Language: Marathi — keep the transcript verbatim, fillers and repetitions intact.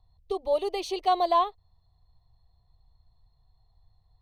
तू बोलू देशील का मला?